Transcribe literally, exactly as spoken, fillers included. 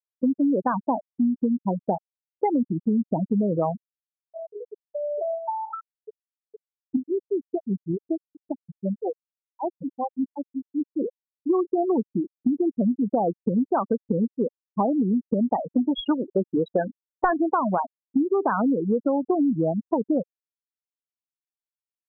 中声乐大赛今天开赛，下面请听详细内容。第一次县级分区赛宣布，台北高一开区机制优先录取评分成绩在全校和全市排名前百分之十五的学生。当天傍晚，民主党纽约州众议员后盾